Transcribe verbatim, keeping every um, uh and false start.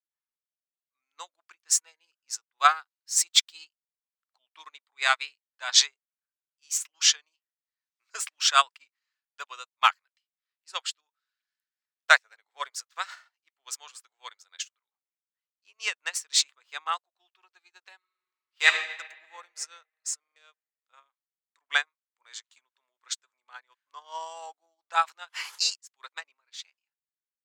много притеснени и затова всички културни прояви, даже и слушани на слушалки, да бъдат махнати. Изобщо, дайте да не говорим за това и по възможност да говорим за нещо друго. И ние днес решихме хем малко култура да ви дадем, хем да поговорим за самия а, проблем, понеже киното му обръща внимание от много отдавна и според мен има решение.